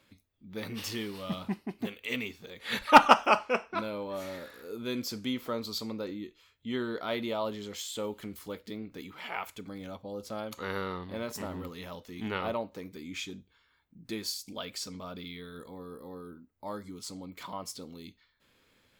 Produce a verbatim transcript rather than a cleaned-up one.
than to uh, than anything. no, uh, than to be friends with someone that you, your ideologies are so conflicting that you have to bring it up all the time, um, and that's not mm, really healthy. No. I don't think that you should dislike somebody or, or or argue with someone constantly